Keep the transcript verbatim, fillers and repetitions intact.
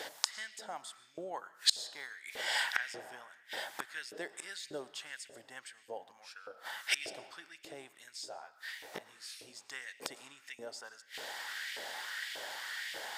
ten times more scary as a villain, because there is no chance of redemption for Voldemort. Sure. He's completely caved inside, and he's he's dead to anything else that is.